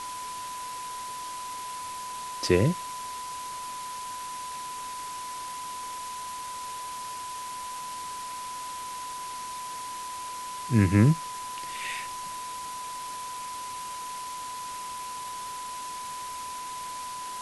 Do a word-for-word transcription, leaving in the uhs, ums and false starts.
Sí. Ujú.